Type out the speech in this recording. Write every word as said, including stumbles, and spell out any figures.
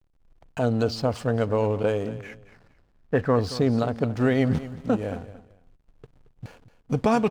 and the suffering of old age. It will seem like a dream. Yeah. The Bible